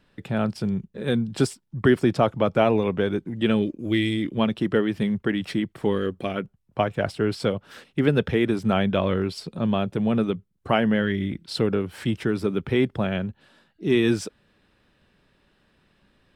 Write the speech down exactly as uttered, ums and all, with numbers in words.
accounts and and just briefly talk about that a little bit. It- You know, we want to keep everything pretty cheap for pod podcasters. So even the paid is nine dollars a month. And one of the primary sort of features of the paid plan is